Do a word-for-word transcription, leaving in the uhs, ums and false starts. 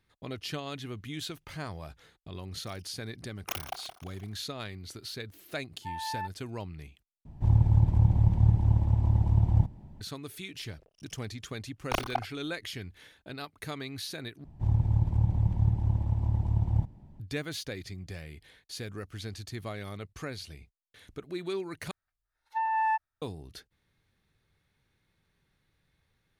on a charge of abuse of power alongside Senate Democrats, waving signs that said, "Thank you, Senator Romney." On the future, the twenty twenty presidential election, an upcoming Senate. Devastating day, said Representative Ayanna Pressley. But we will recover.